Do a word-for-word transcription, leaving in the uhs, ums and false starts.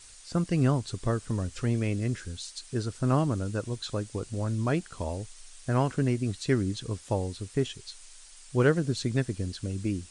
Something else apart from our three main interests is a phenomena that looks like what one might call an alternating series of falls of fishes, whatever the significance may be.